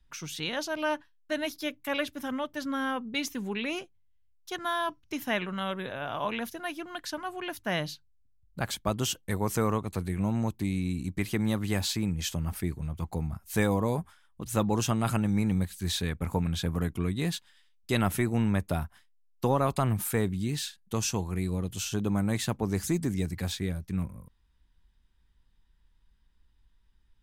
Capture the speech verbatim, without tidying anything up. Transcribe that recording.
εξουσίας, αλλά δεν έχει και καλές πιθανότητες να μπει στη Βουλή και να, τι θέλουν όλοι αυτοί, να γίνουν ξανά βουλευτές. Εντάξει, πάντως εγώ θεωρώ κατά τη γνώμη μου ότι υπήρχε μια βιασύνη στο να φύγουν από το κόμμα. Θεωρώ ότι θα μπορούσαν να είχαν μείνει μέχρι τις επερχόμενες ευρωεκλογές και να φύγουν μετά. Τώρα όταν φεύγεις τόσο γρήγορα, τόσο σύντομα, ενώ έχεις αποδεχθεί τη διαδικασία την...